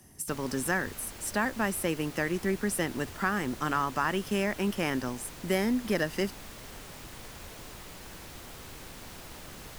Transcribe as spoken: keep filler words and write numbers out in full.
Desserts. Start by saving thirty-three percent with Prime on all body care and candles. Then get a fifty